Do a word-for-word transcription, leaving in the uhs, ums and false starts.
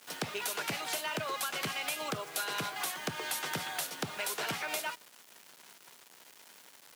Y como es que luce la ropa de la nena en Europa, me gusta la camisa.